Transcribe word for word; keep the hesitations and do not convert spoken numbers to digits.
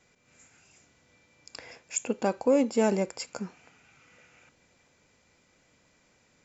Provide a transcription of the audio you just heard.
что такое диалектика